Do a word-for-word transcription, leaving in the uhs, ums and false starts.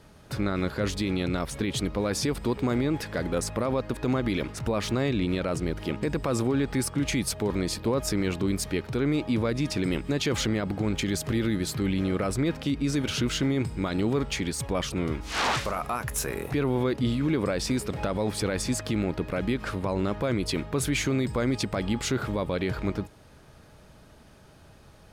на нахождение на встречной полосе в тот момент, когда справа от автомобиля сплошная линия разметки. Это позволит исключить спорные ситуации между инспекторами и водителями, начавшими обгон через прерывистую линию разметки и завершившими маневр через сплошную. Про акции. первого июля в России стартовал всероссийский мотопробег «Волна памяти», посвященный памяти погибших в авариях мотоциклов.